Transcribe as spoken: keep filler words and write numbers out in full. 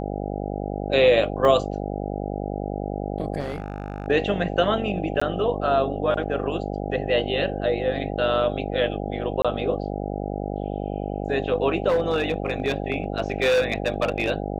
Eh, Rust. Ok. De hecho, me estaban invitando a un Warp de Rust desde ayer. Ahí está mi, el, mi grupo de amigos. De hecho, ahorita uno de ellos prendió stream, así que deben estar en partida.